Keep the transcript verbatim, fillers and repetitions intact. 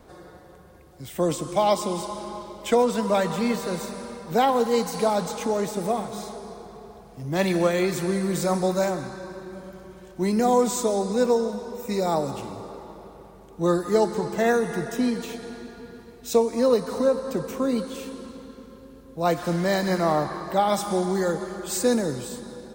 As first apostles, chosen by Jesus, validates God's choice of us. In many ways, we resemble them. We know so little theology. We're ill-prepared to teach, so ill-equipped to preach. Like the men in our gospel, we are sinners